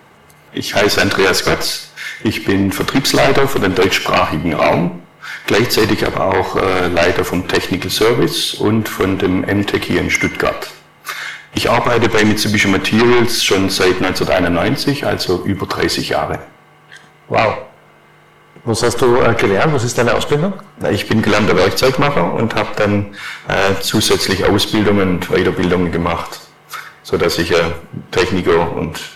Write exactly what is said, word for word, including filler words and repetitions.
Ich heiße Andreas Götz, ich bin Vertriebsleiter für den deutschsprachigen Raum, gleichzeitig aber auch äh, Leiter vom Technical Service und von dem M Tech hier in Stuttgart. Ich arbeite bei Mitsubishi Materials schon seit neunzehnhunderteinundneunzig, also über dreißig Jahre. Wow. Was hast du äh, gelernt? Was ist deine Ausbildung? Ich bin gelernter Werkzeugmacher und habe dann äh, zusätzlich Ausbildungen und Weiterbildungen gemacht, sodass ich äh, Techniker und